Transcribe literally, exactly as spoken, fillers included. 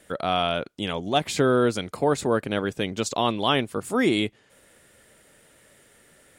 uh, you know, lectures and coursework and everything just online for free.